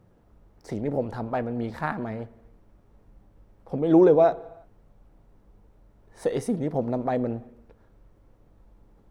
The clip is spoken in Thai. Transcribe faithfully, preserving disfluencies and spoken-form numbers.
สิ่งที่ผมทำไปมันมีค่าไหมผมไม่รู้เลยว่าสิ่งที่ผมทำไปมัน